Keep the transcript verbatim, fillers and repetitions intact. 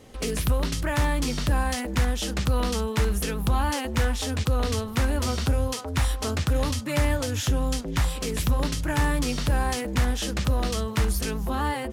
И звук проникает в наши головы, взрывает наши головы вокруг, вокруг белый шум. И звук проникает в наши головы, взрывает.